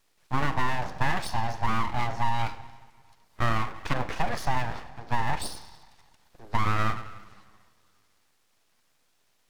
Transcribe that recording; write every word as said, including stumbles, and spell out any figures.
one of those verses that is a, a conclusive verse that